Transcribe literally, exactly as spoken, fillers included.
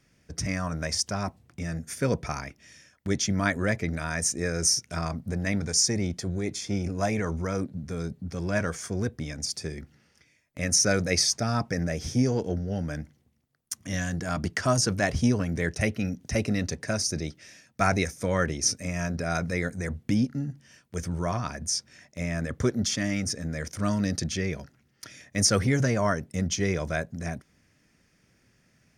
the town and they stop in Philippi, which you might recognize is um, the name of the city to which he later wrote the, the letter Philippians to. And so they stop and they heal a woman. And uh, because of that healing, they're taking, taken into custody by the authorities. And uh, they are, they're beaten with rods, and they're put in chains, and they're thrown into jail. And so here they are in jail, that, that